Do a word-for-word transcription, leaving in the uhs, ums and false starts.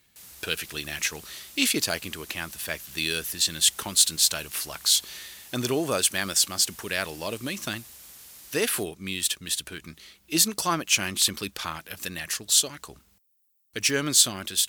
perfectly natural if you take into account the fact that the Earth is in a constant state of flux, and that all those mammoths must have put out a lot of methane. Therefore, mused Mister Putin, isn't climate change simply part of the natural cycle? A German scientist